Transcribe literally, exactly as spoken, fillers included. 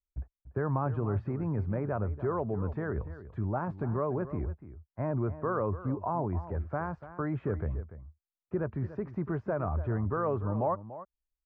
Their modular seating is made out of durable materials to last and grow with you. And with Burrow, you always get fast, free shipping. Get up to sixty percent off during Burrow's Memorial